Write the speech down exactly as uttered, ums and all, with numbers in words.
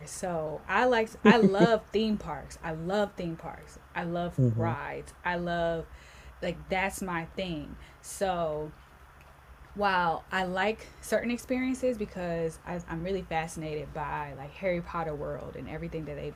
So I like, I love theme parks. I love theme parks. I love mm-hmm. rides. I love, like, that's my thing. So while I like certain experiences because I, I'm really fascinated by, like, Harry Potter world and everything that they've